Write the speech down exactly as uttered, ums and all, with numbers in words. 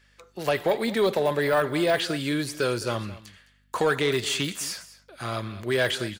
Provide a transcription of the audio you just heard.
like what we do at the lumberyard, we actually use those um, corrugated sheets. Um, we actually